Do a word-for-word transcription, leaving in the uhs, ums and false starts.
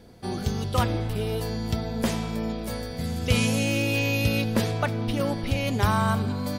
Toán khen tí bất phiêu phê nam